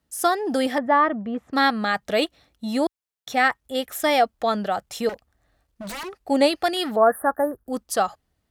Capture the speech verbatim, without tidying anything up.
सन् दुई हजार बिसमा मात्रै यो सङ्ख्या एक सय पन्ध्र थियो, जुन कुनै पनि वर्षकै उच्च हो।